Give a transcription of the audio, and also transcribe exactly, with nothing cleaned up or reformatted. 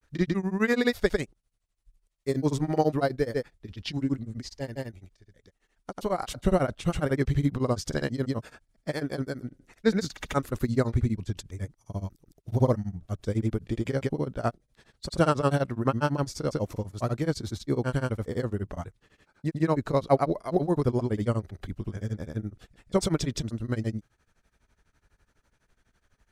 Did you really think in those moments right there that you wouldn't be standing here today? That's why I try, I try to get people to understand, you know, and, and, and this, this is conflict for young people today. Uh, what I'm about to say, but did you get what I, sometimes I have to remind myself of, I guess it's still kind of for everybody. You, you know, because I, I, I work with a lot of young people, and, and, and some of the times,